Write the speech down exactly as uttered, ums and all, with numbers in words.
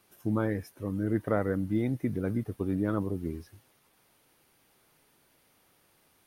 Fu maestro nel ritrarre ambienti della vita quotidiana borghese.